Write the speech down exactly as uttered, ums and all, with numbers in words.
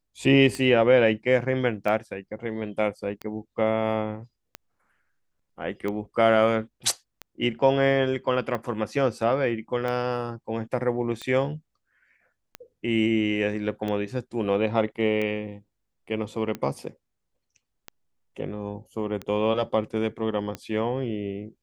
Sí, sí, a ver, hay que reinventarse, hay que reinventarse, hay que buscar, hay que buscar, a ver, ir con el, con la transformación, ¿sabes? Ir con la, con esta revolución y, eh, lo- como dices tú, no dejar que, que nos sobrepase, que no, sobre todo la parte de programación